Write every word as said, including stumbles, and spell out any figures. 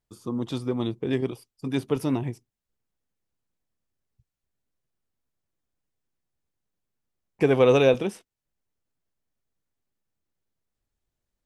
Son muchos demonios callejeros. Son diez personajes. ¿Que te fuera a salir al tres?